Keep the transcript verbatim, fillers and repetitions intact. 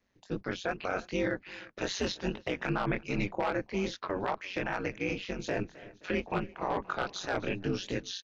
two percent last year. Persistent economic inequalities, corruption allegations, and frequent power cuts have reduced its